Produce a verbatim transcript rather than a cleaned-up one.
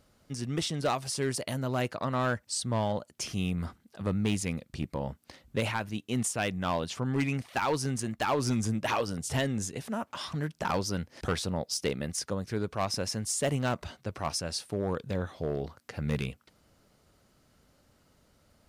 admissions officers, and the like on our small team of amazing people. They have the inside knowledge from reading thousands and thousands and thousands, tens, if not one hundred thousand personal statements, going through the process and setting up the process for their whole committee.